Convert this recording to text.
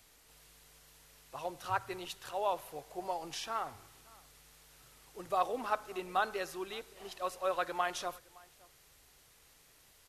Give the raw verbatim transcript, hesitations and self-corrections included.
Warum tragt ihr nicht Trauer vor, Kummer und Scham? Und warum habt ihr den Mann, der so lebt, nicht aus eurer Gemeinschaft